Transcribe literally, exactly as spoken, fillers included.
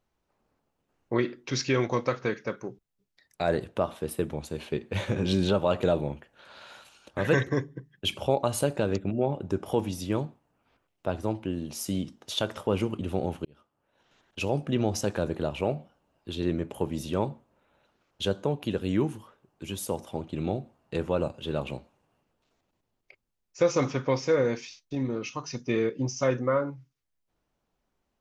Oui, tout ce qui est en contact avec ta peau. Allez, parfait, c'est bon, c'est fait. J'ai déjà braqué la banque. En fait, je prends un sac avec moi de provisions. Par exemple, si chaque trois jours, ils vont ouvrir. Je remplis mon sac avec l'argent, j'ai mes provisions, j'attends qu'ils réouvrent, je sors tranquillement, et voilà, j'ai l'argent. Ça, ça me fait penser à un film, je crois que c'était Inside Man.